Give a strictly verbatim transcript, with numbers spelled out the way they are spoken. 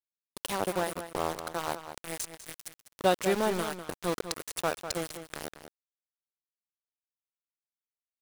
cowed away the wild cry of restlessness, but I drew my knife and held it to its throat to death.